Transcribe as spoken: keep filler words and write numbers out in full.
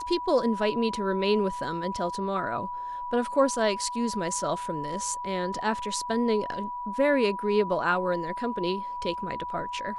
People invite me to remain with them until tomorrow, but of course I excuse myself from this, and after spending a very agreeable hour in their company, take my departure.